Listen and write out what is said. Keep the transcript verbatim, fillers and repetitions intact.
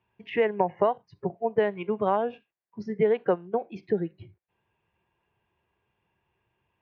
suffisamment forte pour condamner l'ouvrage considéré comme non historique.